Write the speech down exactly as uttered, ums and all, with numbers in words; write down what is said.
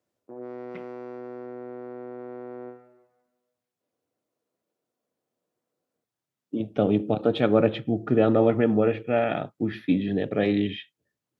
Então, o importante agora é, tipo, criar novas memórias para os filhos, né? Para eles